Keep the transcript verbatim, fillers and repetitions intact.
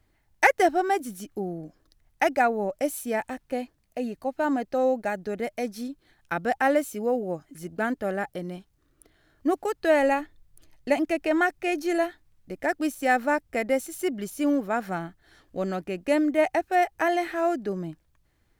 Eteƒe medidi o, egawɔ esia ake eye kɔƒea me tɔwo gadɔ ɖe edzi abe alesi wowɔ zi gbãtɔ la ene. Nukutɔe la, le ŋkeke ma ke dzi la, ɖekakpui sia va ke ɖe sisiblisi ŋu vavã wònɔ gegem ɖe eƒe alẽhawo dome.